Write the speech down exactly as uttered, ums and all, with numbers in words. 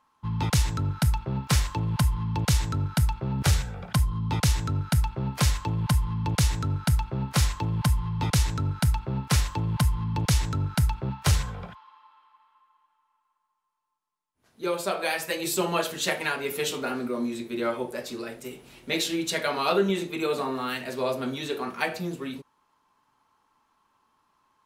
Yo, what's up guys? Thank you so much for checking out the official Diamond Girl music video. I hope that you liked it. Make sure you check out my other music videos online as well as my music on iTunes where you can